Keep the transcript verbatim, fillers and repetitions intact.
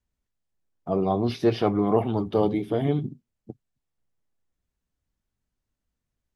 قبل ما نبص ترش قبل ما نروح المنطقة دي، فاهم؟